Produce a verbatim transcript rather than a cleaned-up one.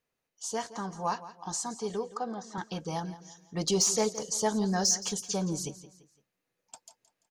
Certains voient, en Saint-Élo comme en Saint-Éderne, le dieu celte Cernunnos christianisé.